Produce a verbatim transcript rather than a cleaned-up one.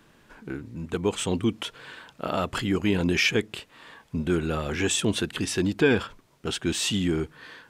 Euh, d'abord, sans doute, a priori un échec de la gestion de cette crise sanitaire. Parce que si euh,